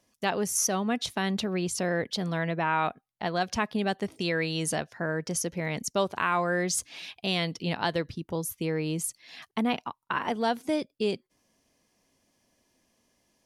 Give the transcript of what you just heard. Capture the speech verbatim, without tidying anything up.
That was so much fun to research and learn about. I love talking about the theories of her disappearance, both ours and, you know, other people's theories. And I I love that it